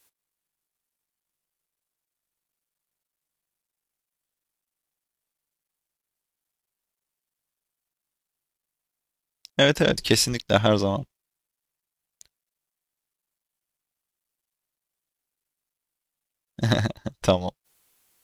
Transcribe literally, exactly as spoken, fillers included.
Evet, evet, kesinlikle her zaman. Tamam.